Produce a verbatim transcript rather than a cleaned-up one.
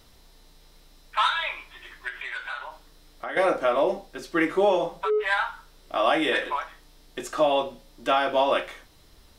Fine. Did you receive a pedal? I got a pedal. It's pretty cool. Yeah? I like it. It's called Diabolic.